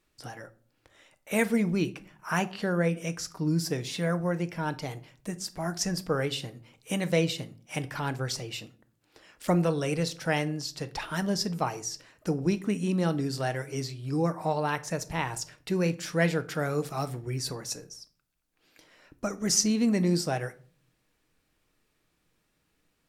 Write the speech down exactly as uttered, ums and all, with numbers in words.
newsletter. Every week, I curate exclusive share-worthy content that sparks inspiration, innovation, and conversation. From the latest trends to timeless advice, the weekly email newsletter is your all-access pass to a treasure trove of resources. But receiving the newsletter